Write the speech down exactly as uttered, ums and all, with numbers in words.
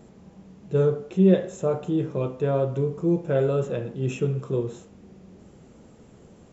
The Keong Saik Hotel Duku Place and Yishun Close